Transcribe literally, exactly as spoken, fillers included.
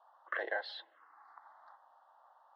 players.